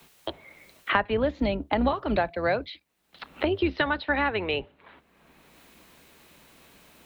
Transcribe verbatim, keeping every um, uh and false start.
Happy listening, and welcome, Doctor Roach. Thank you so much for having me.